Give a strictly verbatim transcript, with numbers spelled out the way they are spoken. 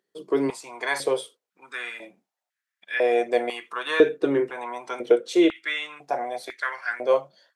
pues mis ingresos de, eh, de mi proyecto, mi emprendimiento en dropshipping. También estoy trabajando